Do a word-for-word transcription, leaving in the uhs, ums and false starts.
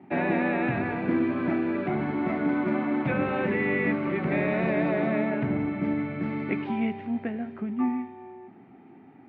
Et qui êtes-vous, belle inconnue?